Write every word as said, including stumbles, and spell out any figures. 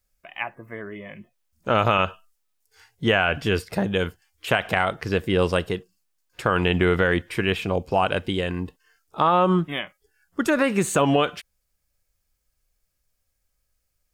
at the very end. Uh-huh. Yeah, just kind of check out because it feels like it turned into a very traditional plot at the end. Um, yeah. Which I think is somewhat...